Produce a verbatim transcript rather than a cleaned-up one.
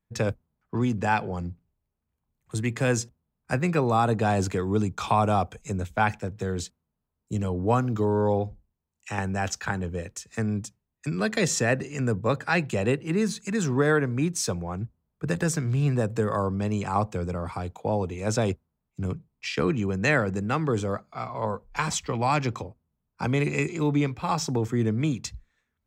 to read that one was because I think a lot of guys get really caught up in the fact that there's, you know, one girl and that's kind of it. And and like I said in the book, I get it. It is it is rare to meet someone, but that doesn't mean that there are many out there that are high quality. As I, you know, showed you in there, the numbers are are astrological. I mean, it, it will be impossible for you to meet